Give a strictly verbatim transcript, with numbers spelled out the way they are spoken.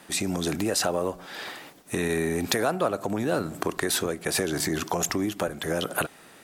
Hicimos el día sábado eh, entregando a la comunidad, porque eso hay que hacer, es decir, construir para entregar a la